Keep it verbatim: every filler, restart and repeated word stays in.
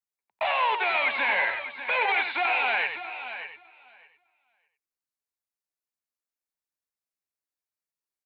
Bulldozer! Move aside!